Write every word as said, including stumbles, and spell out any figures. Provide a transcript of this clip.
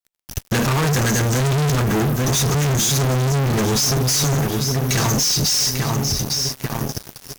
La parole est à Madame Valérie Rabault, pour soutenir le sous-amendement numéro sept cent quarante-six.